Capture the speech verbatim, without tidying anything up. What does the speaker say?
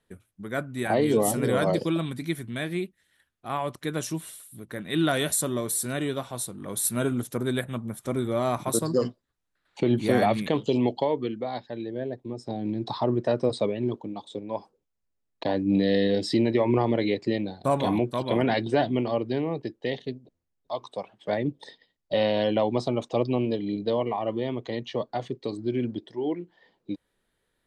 بجد يعني ايوه السيناريوهات دي ايوه. كل لما تيجي في دماغي اقعد كده اشوف كان ايه اللي هيحصل لو السيناريو ده حصل، لو السيناريو الافتراضي اللي احنا بنفترضه ده حصل. بالظبط. في الف... على يعني فكره في المقابل بقى خلي بالك مثلا ان انت حرب تلاتة وسبعين لو كنا خسرناها، كان آه، سينا دي عمرها ما رجعت لنا، كان طبعا ممكن كمان طبعا. اجزاء من ارضنا تتاخد اكتر، فاهم؟ آه لو مثلا افترضنا ان الدول العربيه ما كانتش وقفت تصدير البترول